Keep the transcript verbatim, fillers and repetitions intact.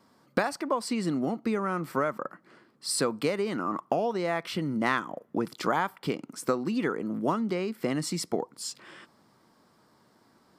Basketball season won't be around forever, so get in on all the action now with DraftKings, the leader in one-day fantasy sports.